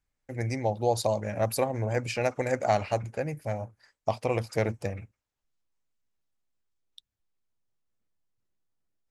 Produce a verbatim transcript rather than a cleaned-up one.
شايف ان دي موضوع صعب يعني. انا بصراحه ما بحبش ان انا اكون عبء على حد تاني، فاختار الاختيار التاني.